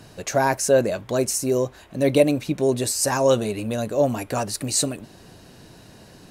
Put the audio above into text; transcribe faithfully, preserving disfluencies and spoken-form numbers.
Atraxa, they have Blightsteel, and they're getting people just salivating, being like, oh my god, there's going to be so many...